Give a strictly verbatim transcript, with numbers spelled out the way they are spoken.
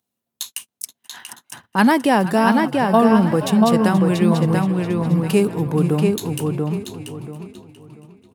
anaghị aga ọrụ ụbọchị ncheta nwere onwe nke obodo m